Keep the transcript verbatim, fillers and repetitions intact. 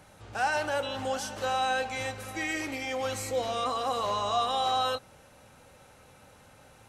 أنا المشتاق يكفيني وصال